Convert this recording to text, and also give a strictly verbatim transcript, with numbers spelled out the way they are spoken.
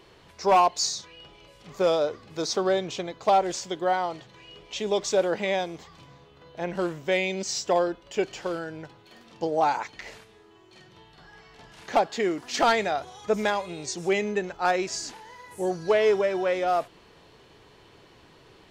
drops the the syringe and it clatters to the ground. She looks at her hand and her veins start to turn black. Cut to China, the mountains, wind and ice were way, way, way up.